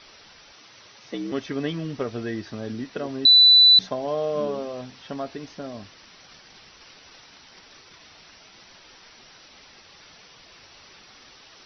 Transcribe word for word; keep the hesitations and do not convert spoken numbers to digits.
Sem motivo nenhum pra fazer isso, né? Literalmente só chamar atenção.